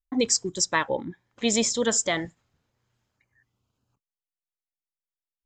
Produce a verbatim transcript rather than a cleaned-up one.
nichts Gutes bei rum. Wie siehst du das denn?